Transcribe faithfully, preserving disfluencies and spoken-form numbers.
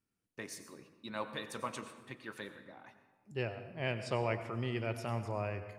basically. You know, it's a bunch of pick your favorite guy. Yeah, and so, like, for me, that sounds like